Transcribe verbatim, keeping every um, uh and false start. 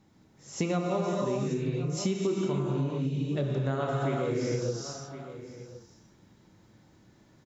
Singapore's leading seafood company and banana freelancers.